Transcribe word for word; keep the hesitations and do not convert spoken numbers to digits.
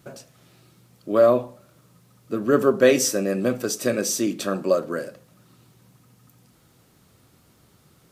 Well, the river basin in Memphis, Tennessee turned blood red.